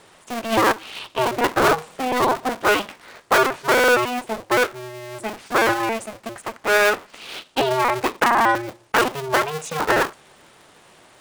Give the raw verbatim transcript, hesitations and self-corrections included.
studio, and they're all filled with like butterflies and buttons and flowers and things like that. And um, I've been wanting to uh,